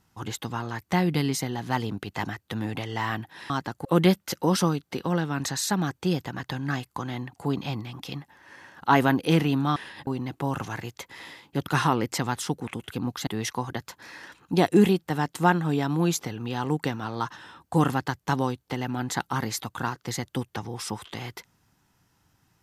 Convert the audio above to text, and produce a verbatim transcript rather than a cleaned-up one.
kohdistuvalla täydellisellä välinpitämättömyydellään maata, kun Odette osoitti olevansa sama tietämätön naikkonen kuin ennenkin. Aivan eri maa kuin ne porvarit, jotka hallitsevat sukututkimuksen yksityiskohdat ja yrittävät vanhoja muistelmia lukemalla korvata tavoittelemansa aristokraattiset tuttavuussuhteet.